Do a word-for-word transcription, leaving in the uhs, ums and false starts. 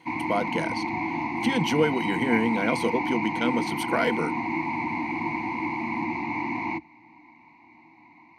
podcast. If you enjoy what you're hearing, I also hope you'll become a subscriber.